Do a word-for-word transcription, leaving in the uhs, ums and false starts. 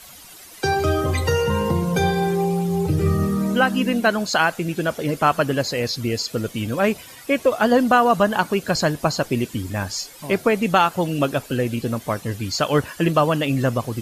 Lagi rin tanong sa atin dito na ipapadala sa S B S Filipino ay, ito, halimbawa ba na ako'y kasal pa sa Pilipinas? Oh. Eh, pwede ba akong mag-apply dito ng partner visa? Or halimbawa na in love ako dito